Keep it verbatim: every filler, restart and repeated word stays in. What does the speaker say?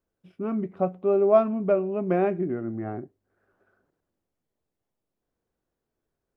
açısından bir katkıları var mı? Ben onu merak ediyorum yani.